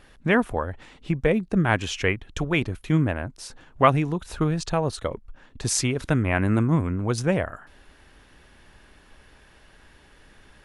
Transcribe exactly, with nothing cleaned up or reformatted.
Therefore he begged the magistrate to wait a few minutes while he looked through his telescope to see if the Man in the Moon was there.